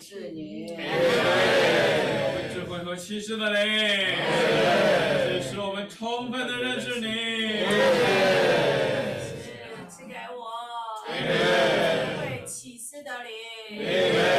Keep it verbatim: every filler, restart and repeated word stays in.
是你，有智慧和启示的灵，使我们充分的认识你，赐给我智慧启示的灵。